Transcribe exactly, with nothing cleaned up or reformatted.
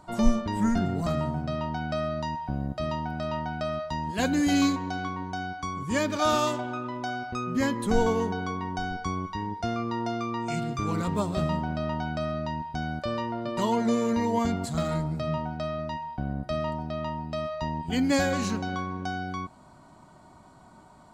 couple loin. La nuit viendra bientôt. Il voit là-bas, dans le lointain, les neiges